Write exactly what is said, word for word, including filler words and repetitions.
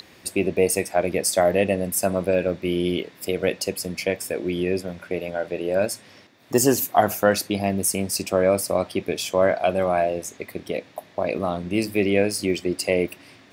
Just be the basics, how to get started, and then some of it will be favorite tips and tricks that we use when creating our videos. This is our first behind the scenes tutorial, so I'll keep it short, otherwise it could get quite long. These videos usually take